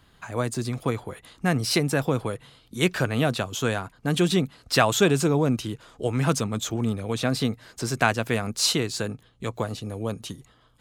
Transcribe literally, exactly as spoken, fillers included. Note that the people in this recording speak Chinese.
海外资金汇回，那你现在汇回也可能要缴税啊。那究竟缴税的这个问题，我们要怎么处理呢？我相信这是大家非常切身又关心的问题。